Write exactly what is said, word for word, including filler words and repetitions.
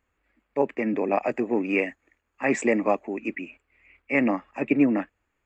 top ten dollar atu ho ye Iceland wa khu ipi eno akiniuna